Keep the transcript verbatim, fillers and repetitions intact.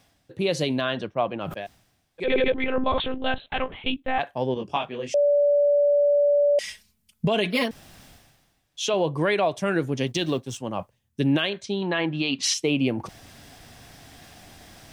The P S A nines are probably not bad. three hundred bucks or less, I don't hate that, although the population. But again, so a great alternative, which I did look this one up, the nineteen ninety-eight Stadium.